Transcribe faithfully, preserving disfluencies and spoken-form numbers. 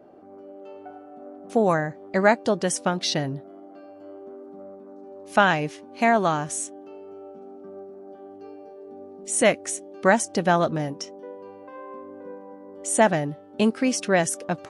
four. Erectile dysfunction. five. Hair loss. six. Breast development. seven. Increased risk of